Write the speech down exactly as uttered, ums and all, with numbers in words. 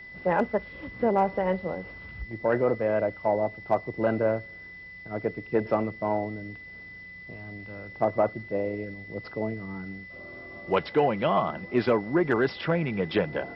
down to Los Angeles. Before I go to bed, I call up and talk with Linda, and I'll get the kids on the phone and, and uh, talk about the day and what's going on. What's going on is a rigorous training agenda.